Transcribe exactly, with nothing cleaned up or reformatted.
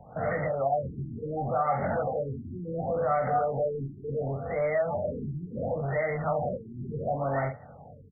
Very helpful to someone like